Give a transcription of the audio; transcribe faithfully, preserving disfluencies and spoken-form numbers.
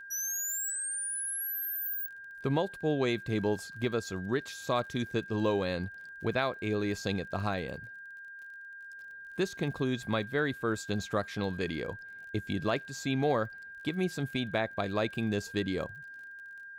The multiple wavetables give us a rich sawtooth at the low end without aliasing at the high end. This concludes my very first instructional video. If you'd like to see more, give me some feedback by liking this video.